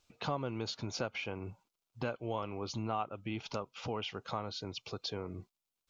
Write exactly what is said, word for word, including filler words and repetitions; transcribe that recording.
Common misconception: Det one was not a beefed-up force reconnaissance platoon.